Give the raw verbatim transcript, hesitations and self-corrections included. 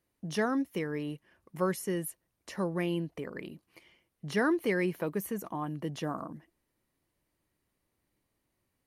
germ theory versus terrain theory. Germ theory focuses on the germ.